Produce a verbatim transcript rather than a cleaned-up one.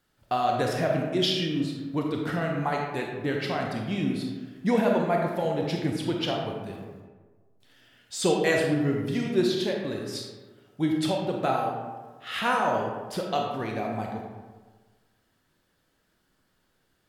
uh, that's having issues with the current mic that they're trying to use, you'll have a microphone that you can switch out with them. So as we review this checklist, we've talked about how to upgrade our microphone.